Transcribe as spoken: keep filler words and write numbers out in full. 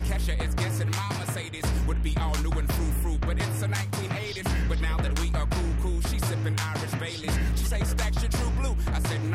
Kesha is guessing my Mercedes would be all new and frou-frou, but it's the nineteen eighties. But now that we are cool, cool, she's sipping Irish Baileys. She say, Stack, you're true blue. I said,